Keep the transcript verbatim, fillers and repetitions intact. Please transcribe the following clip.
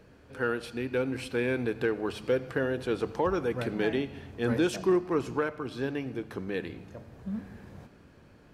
Parents need to understand that there were SPED parents as a part of that right. committee, and right. this group was representing the committee. Yep. Mm-hmm.